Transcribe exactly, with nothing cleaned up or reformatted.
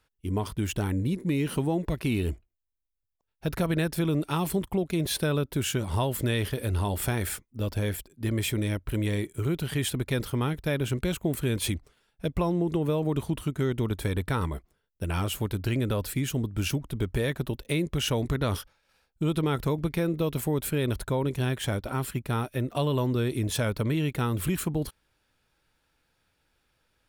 Je mag dus daar niet meer gewoon parkeren. Het kabinet wil een avondklok instellen tussen half negen en half vijf. Dat heeft demissionair premier Rutte gisteren bekendgemaakt tijdens een persconferentie. Het plan moet nog wel worden goedgekeurd door de Tweede Kamer. Daarnaast wordt het dringende advies om het bezoek te beperken tot één persoon per dag. Rutte maakt ook bekend dat er voor het Verenigd Koninkrijk, Zuid-Afrika en alle landen in Zuid-Amerika een vliegverbod